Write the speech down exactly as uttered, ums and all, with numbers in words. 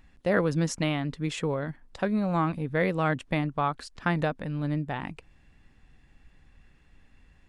There was Miss Nan, to be sure, tugging along a very large bandbox tied up in linen bag.